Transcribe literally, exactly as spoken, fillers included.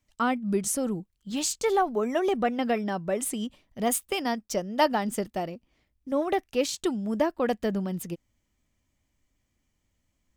Art ಬಿಡ್ಸೋರು ಎಷ್ಟೆಲ್ಲ ಒಳ್ಳೊಳ್ಳೆ ಬಣ್ಣಗಳ್ನ ಬಳ್ಸಿ ರಸ್ತೆನ ಚೆಂದಗಾಣ್ಸಿರ್ತಾರೆ, ನೋಡಕ್ಕೆಷ್ಟ್ ಮುದ ಕೊಡತ್ತದು ಮನ್ಸಿಗೆ.